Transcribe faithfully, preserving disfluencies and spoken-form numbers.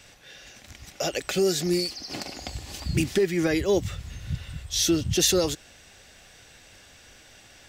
I had to close me, me bivvy right up, so just so I was